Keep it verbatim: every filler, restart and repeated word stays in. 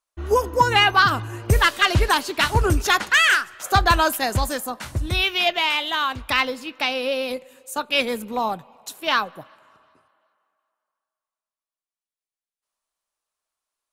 Whatever. Get a Kali, get a Shika, Unun chat. Ah! Stop that nonsense. Also, so leave him alone. Kali Shika, sucking his blood. Fiao.